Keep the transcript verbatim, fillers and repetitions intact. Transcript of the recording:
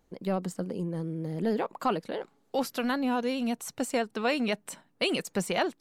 Jag beställde in en löjrom, Kalix-löjrom. Ostronen, jag hade inget speciellt, det var inget, inget speciellt.